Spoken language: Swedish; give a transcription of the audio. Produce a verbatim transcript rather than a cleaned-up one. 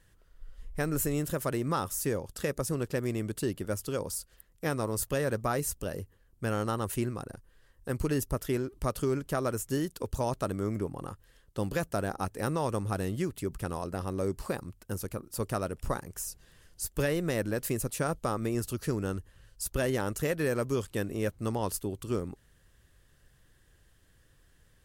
Händelsen inträffade i mars i år. Tre personer klev in i en butik i Västerås. En av dem sprayade bajsspray medan en annan filmade. En polispatrull kallades dit och pratade med ungdomarna. De berättade att en av dem hade en YouTube-kanal där han la upp skämt, en så kallade pranks. Spraymedlet finns att köpa med instruktionen spraya en tredjedel av burken i ett normalstort rum.